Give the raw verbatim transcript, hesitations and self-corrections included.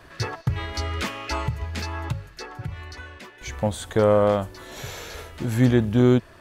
Je pense que vu les deux